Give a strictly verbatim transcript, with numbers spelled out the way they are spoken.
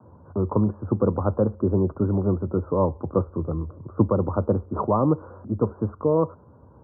komiksy superbohaterskie, że niektórzy mówią, że to jest o, po prostu ten superbohaterski chłam i to wszystko.